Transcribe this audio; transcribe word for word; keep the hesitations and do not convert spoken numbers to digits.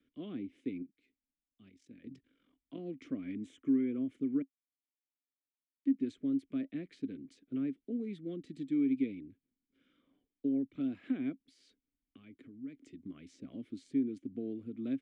I think, I said, I'll try and screw it off the rail. I did this once by accident, and I've always wanted to do it again. Or perhaps, I corrected myself as soon as the ball had left